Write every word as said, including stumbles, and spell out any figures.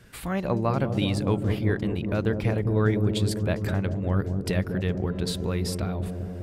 Find a lot of these over here in the other category, which is that kind of more decorative or display style